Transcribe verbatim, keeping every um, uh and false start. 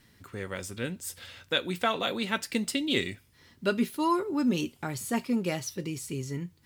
queer residents that we felt like we had to continue. But before we meet our second guest for this season,